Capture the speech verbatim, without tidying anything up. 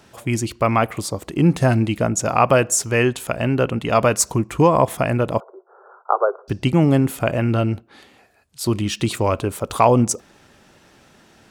wie sich bei Microsoft intern die ganze Arbeitswelt verändert und die Arbeitskultur auch verändert, auch die Arbeitsbedingungen verändern. So die Stichworte Vertrauens